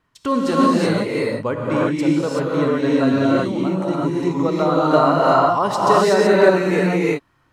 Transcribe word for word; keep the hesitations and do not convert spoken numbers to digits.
ಇಷ್ಟೊಂದು ಜನರಿಗೆ ಬಡ್ಡಿ ಚಕ್ರ ಬಡ್ಡಿ ಆಶ್ಚರ್ಯ